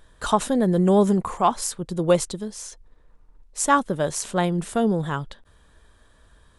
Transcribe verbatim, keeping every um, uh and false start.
Coffin and the Northern Cross were to the west of us. South of us flamed Fomalhaut.